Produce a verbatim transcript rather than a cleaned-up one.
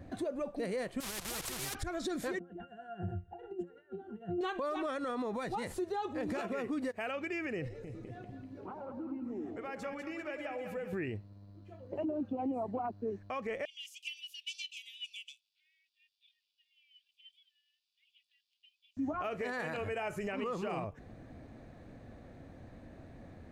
to adroku yeah true ya tara so fie Hello, good evening. About your wedding, baby, I will free free. Hello, to any of us. Okay. Okay, no, me that's in your mission.